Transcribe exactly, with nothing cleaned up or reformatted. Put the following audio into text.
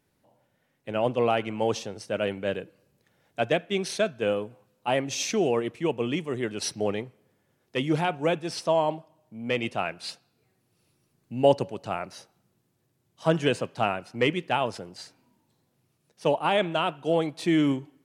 and underlying emotions that are embedded. Now, that being said, though, I am sure if you're a believer here this morning, that you have read this psalm many times, multiple times, hundreds of times, maybe thousands. So I am not going to